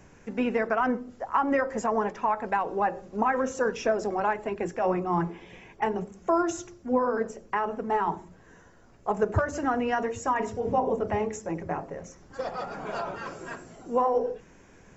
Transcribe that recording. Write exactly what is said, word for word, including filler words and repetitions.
to be there, but I'm, I'm there because I want to talk about what my research shows and what I think is going on. And the first words out of the mouth of the person on the other side is, well, what will the banks think about this? Well,